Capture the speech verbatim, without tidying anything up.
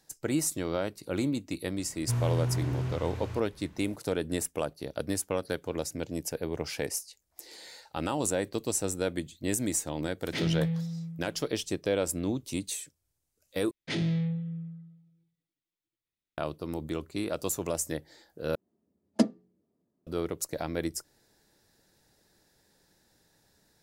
sprísňovať limity emisí spaľovacích motorov oproti tým, ktoré dnes platia. A dnes platia podľa smernice Euro šesť. A naozaj toto sa zdá byť nezmyselné, pretože na čo ešte teraz nútiť eu... automobilky, a to sú vlastne e, do európske, americké